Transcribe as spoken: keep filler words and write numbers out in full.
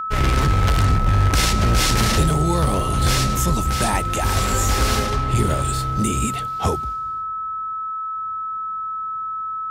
In a world full of bad guys, heroes need hope.